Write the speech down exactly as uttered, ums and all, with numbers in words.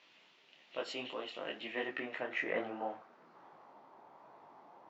but Singapore is not a developing country anymore.